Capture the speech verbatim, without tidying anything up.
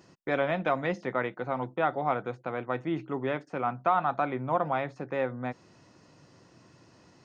Peale nende on meistrikarika saanud pea kohale tõsta veel vaid viis klubi F C Lantana, Tallinn Norma, F C T V